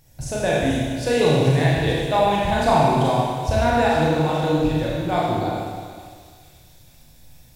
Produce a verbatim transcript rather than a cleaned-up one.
ဆက်လက်ပြီးစက်ရုံဝန်ထမ်းဖြစ်တာဝန်ထမ်းဆောင်မှုကြောင့်ဆန္ဒပြအလုပ်သမားတို့ဖြစ်တဲ့ဦးလာကူက